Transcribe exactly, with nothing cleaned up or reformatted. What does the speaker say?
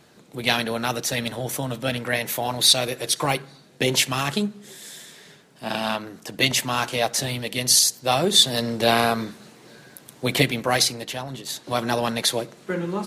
we're going to another team in Hawthorn who've been in grand finals, so that it's great benchmarking um, to benchmark our team against those, and um, we keep embracing the challenges. We'll have another one next week. Brendan, last